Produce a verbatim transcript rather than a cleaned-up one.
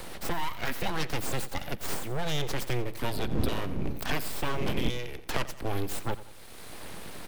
So I feel like it's just, it's really interesting because it um, has so many touch points with